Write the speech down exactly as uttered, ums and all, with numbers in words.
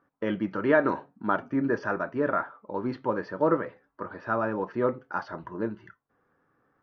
El vitoriano Martín de Salvatierra, obispo de Segorbe, profesaba devoción a San Prudencio.